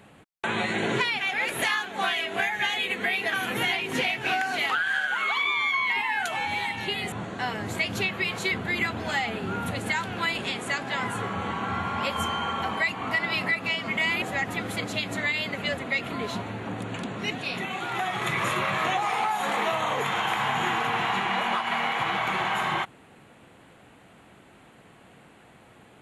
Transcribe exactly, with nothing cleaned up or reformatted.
State championship three double A between South Point and South Johnson. It's a great, going to be a great game today. It's about a ten percent chance of rain. The field's in great condition. Good game.